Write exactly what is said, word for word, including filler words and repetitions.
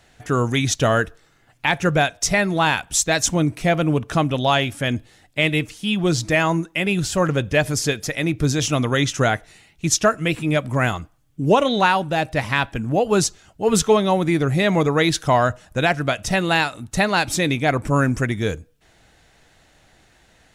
After a restart, after about ten laps, that's when Kevin would come to life. And, and if he was down any sort of a deficit to any position on the racetrack, he'd start making up ground. What allowed that to happen? What was what was going on with either him or the race car that after about ten, lap, ten laps in, he got her purring pretty good?